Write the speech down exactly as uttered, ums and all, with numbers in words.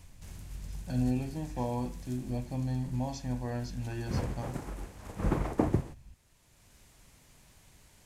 and we're looking forward to welcoming more Singaporeans in the years to come.